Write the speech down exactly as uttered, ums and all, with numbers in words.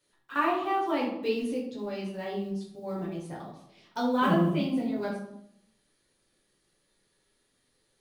I have, like, basic toys that I use for myself. A lot of the things on your webs